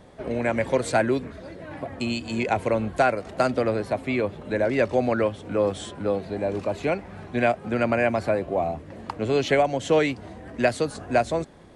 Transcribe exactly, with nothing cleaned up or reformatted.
una mejor salud y, y afrontar tanto los desafíos de la vida como los, los, los de la educación de una, de una manera más adecuada. Nosotros llevamos hoy las, las once